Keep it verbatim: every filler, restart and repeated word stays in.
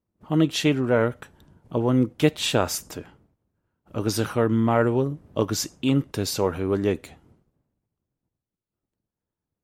Tháinig siad radharc a bhain gitseasta agus a chur marbhall agus iontas orthu a ligh.